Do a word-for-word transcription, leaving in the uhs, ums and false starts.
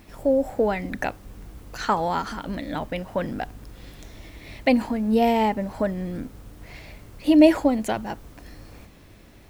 คู่ควรกับเขาอะค่ะเหมือนเราเป็นคนแบบเป็นคนแย่เป็นคนที่ไม่ควรจะแบบ